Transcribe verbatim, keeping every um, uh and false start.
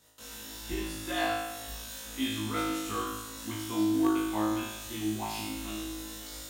His staff is registered with the War Department in Washington.